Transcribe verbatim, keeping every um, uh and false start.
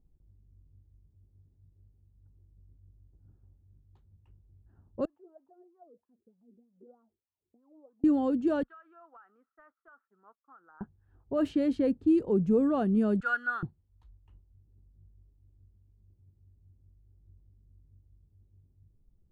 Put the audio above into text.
Ojú ọjọ́ yóò tutù gidi gan. Ìwọ̀n òdiwọ̀n ojú ọjọ́ yóò wà ní Celsius mọ́kànlá. Ó ṣeé ṣe kí òjò rọ̀ ní ọjọ́ náà.